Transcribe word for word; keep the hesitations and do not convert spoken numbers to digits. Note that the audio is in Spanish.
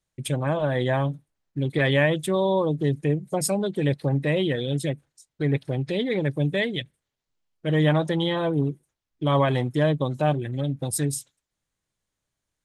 hecho nada, ella, lo que haya hecho, lo que esté pasando, que les cuente a ella. Yo decía, que les cuente a ella, que les cuente a ella. Pero ella no tenía el- la valentía de contarles, ¿no? Entonces,